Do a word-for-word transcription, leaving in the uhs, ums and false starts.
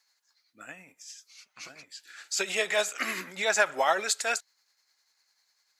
Nice, nice. So yeah, guys, you guys have wireless tests?